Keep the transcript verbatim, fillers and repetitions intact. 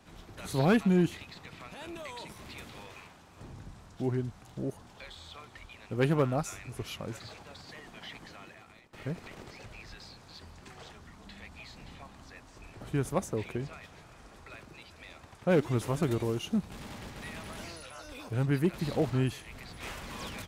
Das war ich nicht. Wohin? Hoch. Da wäre ich aber nass. Das ist doch scheiße. Okay. Ach, hier ist Wasser, okay. Ah, hier kommt das Wassergeräusch. Ja, dann beweg dich auch nicht.